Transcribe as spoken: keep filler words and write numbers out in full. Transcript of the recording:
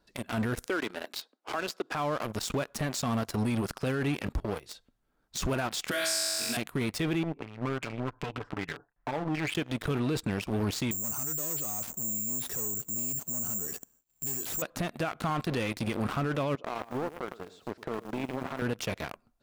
in under thirty minutes. Harness the power of the Sweat Tent Sauna to lead with clarity and poise. Sweat out stress, ignite creativity, and emerge a more focused leader. All Leadership Decoded listeners will receive one hundred dollars off when you use code lead one hundred. Visit sweat tent dot com today to get one hundred dollars off your purchase with code lead one hundred at checkout.